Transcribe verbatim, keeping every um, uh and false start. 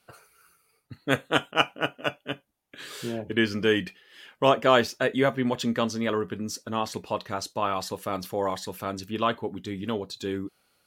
Yeah. It is indeed. Right, guys, uh, you have been watching Guns and Yellow Ribbons, an Arsenal podcast by Arsenal fans for Arsenal fans. If you like what we do, you know what to do.